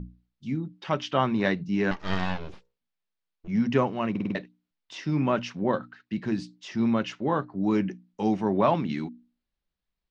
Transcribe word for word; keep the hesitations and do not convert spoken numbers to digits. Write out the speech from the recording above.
you touched on the idea of you don't want to get too much work because too much work would overwhelm you.